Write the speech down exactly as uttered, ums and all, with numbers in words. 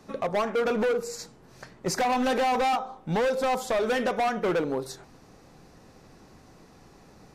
Upon total moles. इसका मामला क्या होगा, moles of solvent upon total moles.